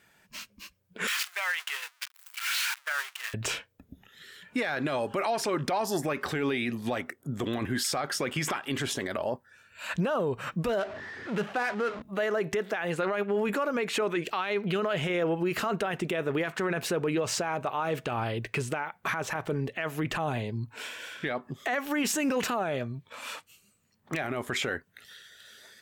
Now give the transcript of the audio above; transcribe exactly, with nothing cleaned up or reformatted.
Very good. Very good. Yeah, no, but also Dawsle's like clearly like the one who sucks. Like he's not interesting at all. No, but the fact that they like did that, and he's like, right, well, we got to make sure that I, you're not here. Well, we can't die together. We have to have an episode where you're sad that I've died, because that has happened every time. Yep. Every single time. Yeah, no, for sure.